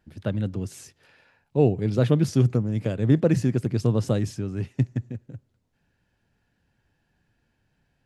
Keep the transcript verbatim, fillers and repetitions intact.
Vitamina doce. Ou, eles acham um absurdo também, cara. É bem parecido com essa questão dos açaí seus aí.